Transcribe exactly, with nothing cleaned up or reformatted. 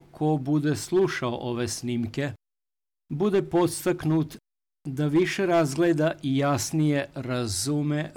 ko bude slušao ove snimke bude podstaknut da više razgleda i jasnije razume